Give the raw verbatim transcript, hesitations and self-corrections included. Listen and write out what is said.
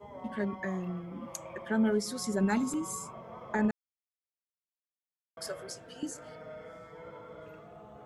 prim um, primary sources analysis and of recipes.